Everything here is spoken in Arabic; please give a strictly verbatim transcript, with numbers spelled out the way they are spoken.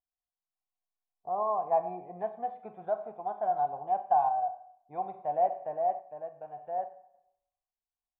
اه يعني الناس مسكت وزفتوا مثلا على الاغنيه بتاع يوم التلات، تلات تلات بناتات.